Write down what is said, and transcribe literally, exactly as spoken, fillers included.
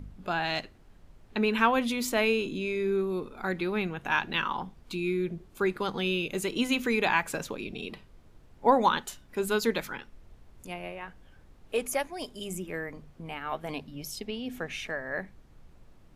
But I mean, how would you say you are doing with that now? Do you frequently, is it easy for you to access what you need or want? Because those are different. Yeah, yeah, yeah. It's definitely easier now than it used to be, for sure.